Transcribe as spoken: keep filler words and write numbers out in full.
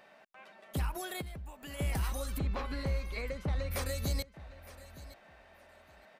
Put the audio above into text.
क्या बोल रहे हैं बुबले, क्या बोलती पब्लिक, एड़े चले करेगी नहीं